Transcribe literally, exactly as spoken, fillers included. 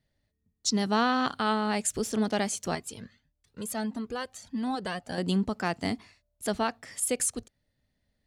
Cineva a expus următoarea situație. Mi s-a întâmplat nu odată, din păcate, să fac sex cu